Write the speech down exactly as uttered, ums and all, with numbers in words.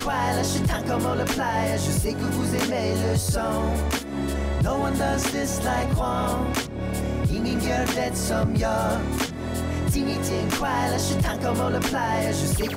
快乐是堂口 multiply， je sais que vous aimez le son. No one does this like Kwang， 音音乐 let some young。听一点快乐是堂口 multiply， je sais。